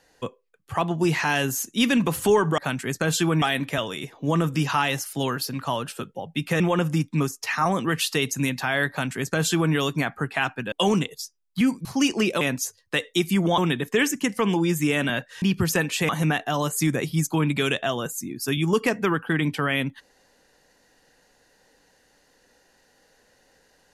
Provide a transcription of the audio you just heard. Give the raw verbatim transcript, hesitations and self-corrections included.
probably has, even before Brian Country, especially when Brian Kelly, one of the highest floors in college football, because one of the most talent-rich states in the entire country, especially when you're looking at per capita, own it. You completely own it that if you want it, if there's a kid from Louisiana, eighty percent chance him at L S U that he's going to go to L S U. So you look at the recruiting terrain.